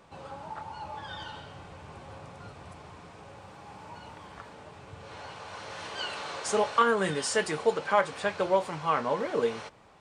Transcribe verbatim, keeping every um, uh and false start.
This little island is said to hold the power to protect the world from harm. Oh, really?